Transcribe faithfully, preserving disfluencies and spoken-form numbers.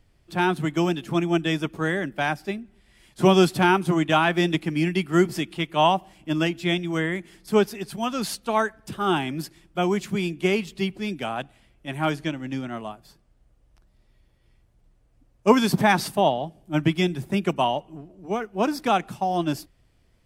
Times we go into twenty-one days of prayer and fasting. It's one of those times where we dive into community groups that kick off in late January. So it's it's one of those start times by which we engage deeply in God and how He's going to renew in our lives. Over this past fall, I'm going to begin to think about what, what is God calling us